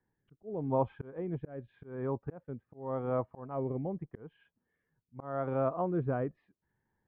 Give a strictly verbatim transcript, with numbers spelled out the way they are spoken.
De column was uh, enerzijds uh, heel treffend voor, uh, voor een oude romanticus, maar uh, anderzijds